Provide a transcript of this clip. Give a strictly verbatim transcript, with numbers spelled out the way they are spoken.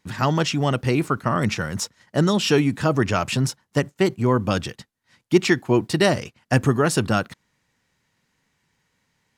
how much you want to pay for car insurance, and they'll show you coverage options that fit your budget. Get your quote today at Progressive dot com.